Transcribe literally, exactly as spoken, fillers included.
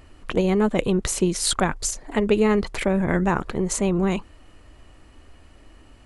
Another imp seized Scraps and began to throw her about in the same way.